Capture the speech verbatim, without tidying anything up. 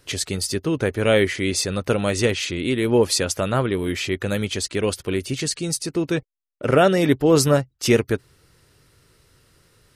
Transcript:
институт, опирающиеся на тормозящие или вовсе останавливающие экономический рост политические институты, рано или поздно терпят